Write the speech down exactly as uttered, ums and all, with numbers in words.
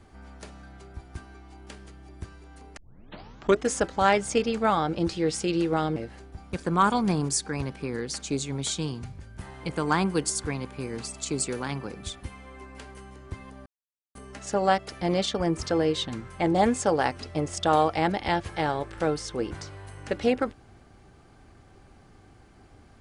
Put the supplied C D ROM into your C D ROM. If the model name screen appears, choose your machine. If the language screen appears, choose your language. Select Initial Installation, and then select Install M F L Pro Suite. The paper